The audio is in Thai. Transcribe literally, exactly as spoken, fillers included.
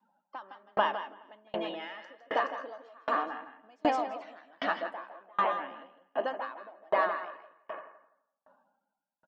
แต่มันแบบมันอย่างเงี้ยคือจะคือเราถามนะไม่ใช่เราไม่ถามถามจะได้ไหมเราจะถามว่าได้